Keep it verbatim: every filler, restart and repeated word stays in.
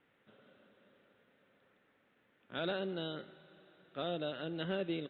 على أن قال أن هذه